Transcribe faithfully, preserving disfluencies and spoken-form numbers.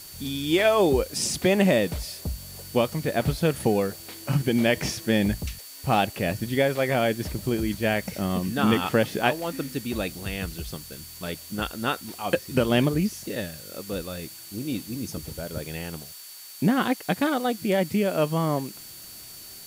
Yo, Spinheads. Welcome to episode four of the Next Spin podcast. Did you guys like how I just completely jacked um, nah, Nick Fresh? I, I want them to be like lambs or something. Like, not not obviously. The, the Lamelies? Yeah, but like, we need we need something better, like an animal. Nah, I, I kind of like the idea of, um,